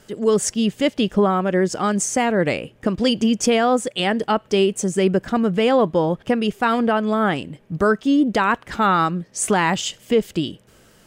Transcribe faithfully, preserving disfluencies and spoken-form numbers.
will ski fifty kilometers on Saturday. Complete details and updates as they become available can be found online. Birkie dot com slash fifty.